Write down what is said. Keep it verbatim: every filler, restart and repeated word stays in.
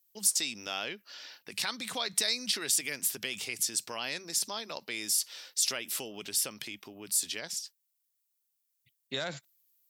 Wolves team, though, that can be quite dangerous against the big hitters, Brian. This might not be as straightforward as some people would suggest. Yeah,